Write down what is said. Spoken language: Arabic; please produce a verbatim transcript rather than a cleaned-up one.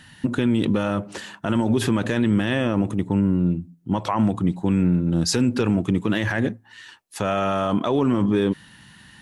ممكن يبقى انا موجود في مكان ما، ممكن يكون مطعم، ممكن يكون سنتر، ممكن يكون اي حاجه. فاول ما ب...